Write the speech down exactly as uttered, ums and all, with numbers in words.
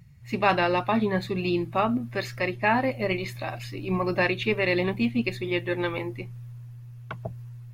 Si vada alla pagina sull'Inpub per scaricare e registrarsi, in modo da ricevere le notifiche sugli aggiornamenti.